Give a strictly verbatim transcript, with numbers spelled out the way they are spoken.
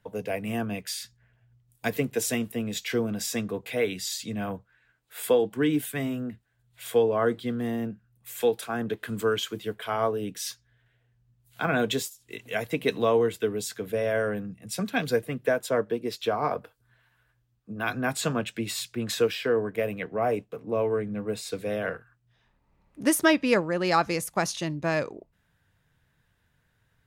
the dynamics. I think the same thing is true in a single case, you know, full briefing, full argument, full time to converse with your colleagues. I don't know, just, I think it lowers the risk of error. And, and sometimes I think that's our biggest job. Not not so much be, being so sure we're getting it right, but lowering the risks of error. This might be a really obvious question, but